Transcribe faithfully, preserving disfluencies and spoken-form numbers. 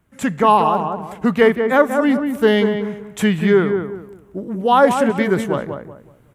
to God who gave everything to you. Why should it be this way?